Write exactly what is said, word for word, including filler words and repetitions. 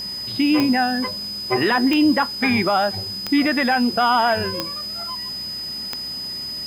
Chinas, las lindas pibas y de delantal.